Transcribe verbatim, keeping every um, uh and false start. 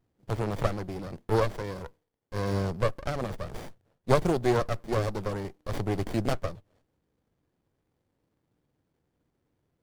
personen fram i bilen och jag säger eh, vart är vi någonstans? Jag trodde ju att jag hade varit, alltså blivit kidnappad.